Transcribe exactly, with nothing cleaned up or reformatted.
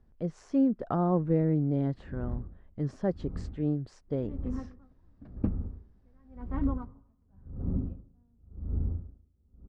It seemed all very natural in such extreme states.